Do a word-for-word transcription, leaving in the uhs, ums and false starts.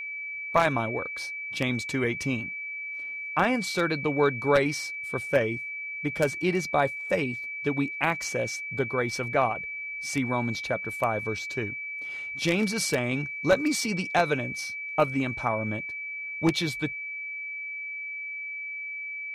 by my works. James two eighteen. I inserted the word grace for faith because it is by faith that we access the grace of God. See Romans chapter five, verse two. James is saying, let me see the evidence of the empowerment, which is the